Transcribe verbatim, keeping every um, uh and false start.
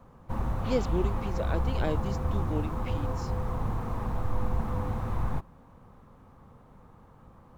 Yes, bowling pins. I think I have these two bowling pins.